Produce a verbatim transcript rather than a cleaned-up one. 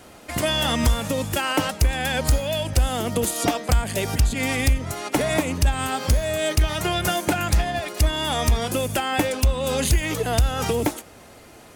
Reclamando, tá até voltando só pra repetir. Quem tá pegando não tá reclamando, tá elogiando.